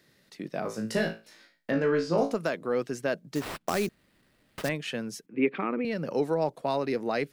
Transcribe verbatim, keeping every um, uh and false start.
two thousand ten. And the result of that growth is that despite sanctions, the economy and the overall quality of life